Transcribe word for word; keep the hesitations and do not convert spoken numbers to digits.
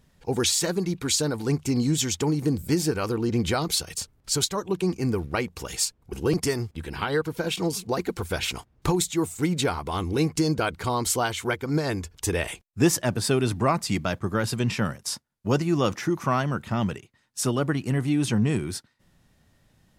Over seventy percent of LinkedIn users don't even visit other leading job sites. So start looking in the right place. With LinkedIn, you can hire professionals like a professional. Post your free job on linkedin dot com slash recommend today. This episode is brought to you by Progressive Insurance. Whether you love true crime or comedy, celebrity interviews or news,